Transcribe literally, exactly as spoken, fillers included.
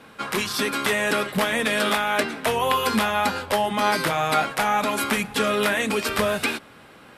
We should get acquainted like, oh my, oh my God, I don't speak your language, but